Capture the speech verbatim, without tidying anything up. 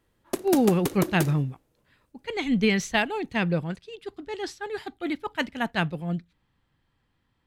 وكل طاب هما. وكان عندي ان صالون تابل روند كي يجوا قبل الصالون يحطوا لي فوق هذيك لا تابل روند